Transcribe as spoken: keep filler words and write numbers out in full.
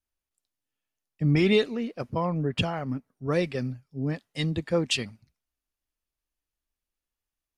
Immediately upon retirement, Reagan went into coaching.